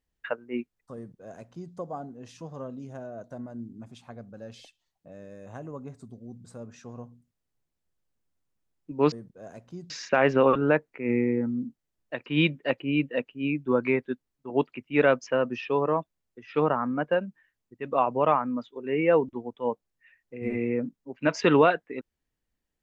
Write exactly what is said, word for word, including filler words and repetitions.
خليك. طيب أكيد طبعا الشهرة ليها تمن، مفيش حاجة ببلاش. آه، هل واجهت ضغوط بسبب الشهرة؟ بص، طيب أكيد. عايز اقول لك آم، اكيد اكيد اكيد واجهت ضغوط كتيره بسبب الشهره. الشهره عامه بتبقى عباره عن مسؤوليه وضغوطات، مم. آم، وفي نفس الوقت